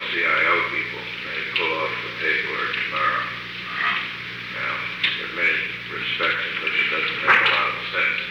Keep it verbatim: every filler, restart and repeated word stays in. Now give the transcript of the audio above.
C I O people may pull off the paperwork tomorrow. Uh-huh. Now, in many respects, it doesn't make a lot of sense.